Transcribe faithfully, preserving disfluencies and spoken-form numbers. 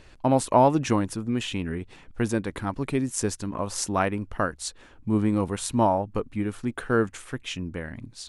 Almost all the joints of the machinery present a complicated system of sliding parts, moving over small but beautifully curved friction bearings.